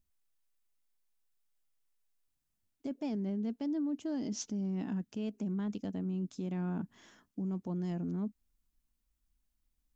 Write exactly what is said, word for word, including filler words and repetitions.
Depende, depende mucho este, a qué temática también quiera uno poner, ¿no?